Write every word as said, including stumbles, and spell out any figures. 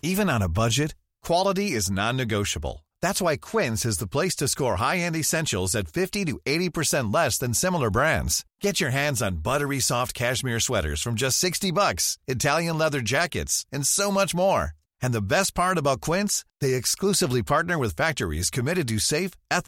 Even on a budget, quality is non-negotiable. That's why Quince is the place to score high-end essentials at fifty to eighty percent less than similar brands. Get your hands on buttery soft cashmere sweaters from just sixty bucks, Italian leather jackets, and so much more. And the best part about Quince, they exclusively partner with factories committed to safe, ethical,